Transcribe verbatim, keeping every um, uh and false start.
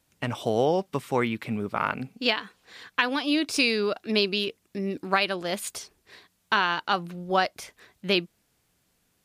and whole before you can move on. Yeah. I want you to maybe write a list uh, of what they